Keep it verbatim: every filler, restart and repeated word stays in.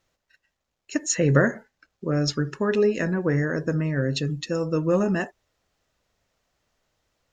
Kitzhaber was reportedly unaware of the marriage until the Willamette